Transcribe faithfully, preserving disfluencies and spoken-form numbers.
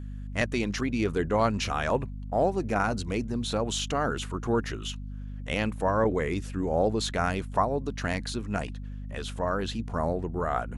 At the entreaty of their dawn-child, all the gods made themselves stars for torches, and far away through all the sky followed the tracks of night, as far as he prowled abroad.